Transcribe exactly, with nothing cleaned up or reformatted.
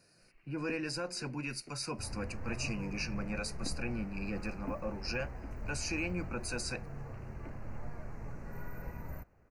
Его реализация будет способствовать упрочению режима нераспространения ядерного оружия, расширению процесса